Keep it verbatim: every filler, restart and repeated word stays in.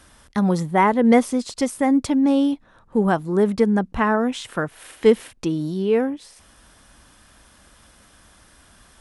And was that a message to send to me, who have lived in the parish for fifty years?